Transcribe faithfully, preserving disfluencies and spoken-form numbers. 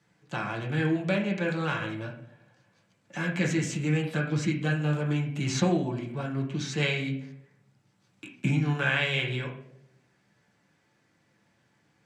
tale, ma è un bene per l'anima, anche se si diventa così dannatamente soli quando tu sei in un aereo